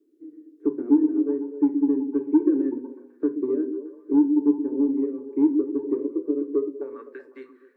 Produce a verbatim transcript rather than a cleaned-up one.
Zusammenarbeit zwischen den verschiedenen Verkehrsinstitutionen hier auch gibt, ob das die Autofahrer-Gruppe sind, ob das die